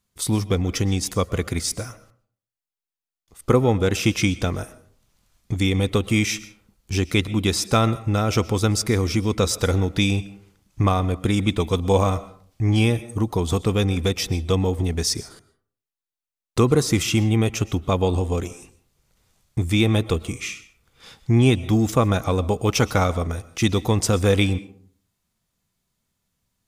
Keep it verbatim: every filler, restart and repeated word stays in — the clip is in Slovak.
v službe mučeníctva pre Krista. V prvom verši čítame: Vieme totiž, že keď bude stan nášho pozemského života strhnutý, máme príbytok od Boha, nie rukou zhotovený večný domov v nebesiach. Dobre si všimnime, čo tu Pavol hovorí. Vieme totiž. Nie dúfame alebo očakávame, či dokonca verím.